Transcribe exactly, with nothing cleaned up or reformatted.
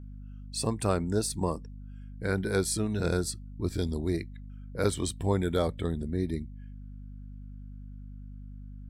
sometime this month, and as soon as within the week, as was pointed out during the meeting.